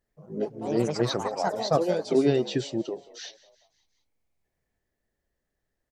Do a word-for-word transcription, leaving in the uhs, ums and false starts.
没没没什么，上海都愿意去苏州。